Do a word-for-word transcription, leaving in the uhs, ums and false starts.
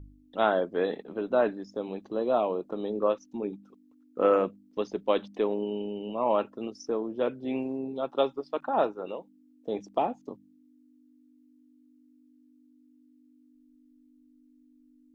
Ah, é ve- é verdade, isso é muito legal. Eu também gosto muito. Ah, você pode ter um- uma horta no seu jardim atrás da sua casa, não? Tem espaço?